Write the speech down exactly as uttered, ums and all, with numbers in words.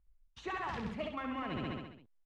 Shut up and take my money!